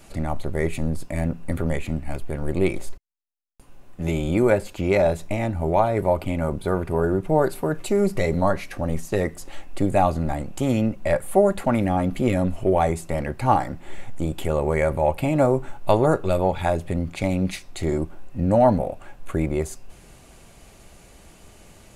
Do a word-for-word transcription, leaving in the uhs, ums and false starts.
observations and information has been released. The U S G S and Hawaii Volcano Observatory reports for Tuesday, March twenty-sixth, two thousand nineteen at four twenty-nine p m Hawaii Standard Time. The Kilauea volcano alert level has been changed to normal. Previous